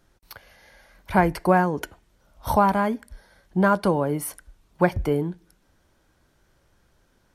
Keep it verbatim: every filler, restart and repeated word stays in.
Rhaid gweld. Chwarae. Nad oes. Wedyn.